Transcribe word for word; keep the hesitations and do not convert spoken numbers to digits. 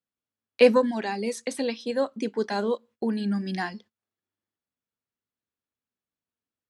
Evo Morales es elegido diputado uninominal.